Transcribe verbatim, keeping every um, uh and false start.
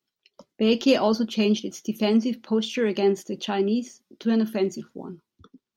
Baekje also changed its defensive posture against the Chinese to an offensive one.